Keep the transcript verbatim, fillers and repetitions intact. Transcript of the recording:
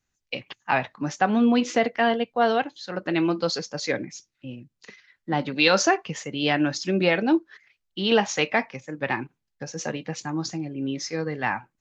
Eh, a ver, como estamos muy cerca del Ecuador, solo tenemos dos estaciones. Eh, la lluviosa, que sería nuestro invierno, y la seca, que es el verano. Entonces ahorita estamos en el inicio de la,